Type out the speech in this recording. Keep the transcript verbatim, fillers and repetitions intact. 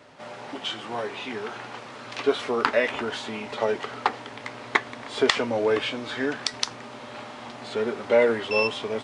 which is right here, just for accuracy type situations here. Set it, the battery's low, so that's